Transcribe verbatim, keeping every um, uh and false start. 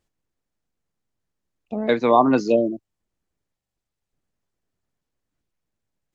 هي تمام. بتبقى عاملة ازاي؟